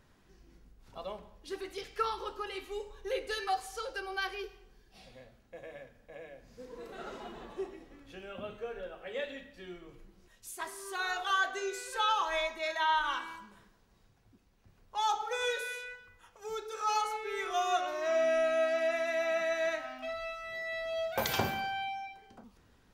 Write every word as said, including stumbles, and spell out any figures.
Pardon? Je veux dire, quand recollez-vous les deux morceaux de mon mari? Je ne recolle rien du tout. Ça sera du sang et des larmes. En plus, vous transpirerez.